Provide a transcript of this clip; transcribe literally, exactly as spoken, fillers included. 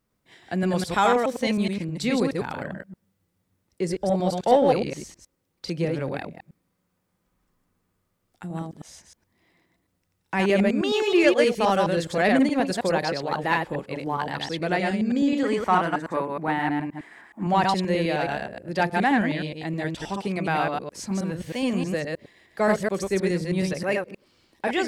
And the most powerful thing you can do with power is almost always to give it away. I love this. I immediately thought of this quote. I've been thinking about this quote actually a lot, that quote a lot actually, but I immediately thought of this quote when I'm watching the uh, the documentary and they're talking about some of the things that Garth Brooks did with his music. Like, I've just